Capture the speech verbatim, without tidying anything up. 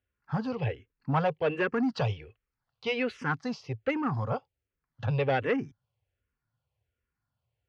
हजुर भाइ, मलाई पन्जा पनि चाहियो। के यो साँच्चै सित्तैमा हो र? धन्यवाद है।